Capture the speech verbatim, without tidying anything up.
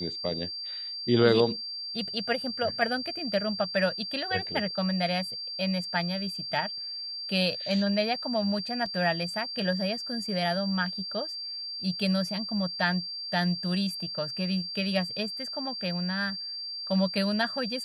en España. Y Oye, luego, y, y por ejemplo, perdón que te interrumpa, pero ¿y qué lugares me tranquilo. recomendarías en España visitar que en donde haya como mucha naturaleza, que los hayas considerado mágicos y que no sean como tan tan turísticos? Que di- que digas, este es como que una como que una joya